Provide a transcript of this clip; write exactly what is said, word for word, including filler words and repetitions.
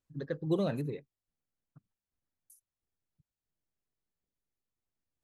dekat pegunungan gitu ya.